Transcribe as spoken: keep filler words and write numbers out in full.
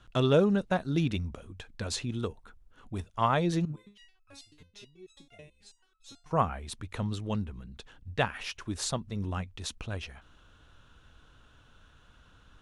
Alone at that leading boat does he look, with eyes in which, as he continues to gaze, surprise becomes wonderment, dashed with something like displeasure.